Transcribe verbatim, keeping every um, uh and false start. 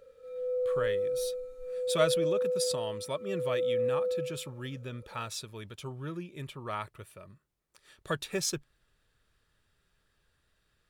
praise. So as we look at the Psalms, let me invite you not to just read them passively, but to really interact with them. Participate.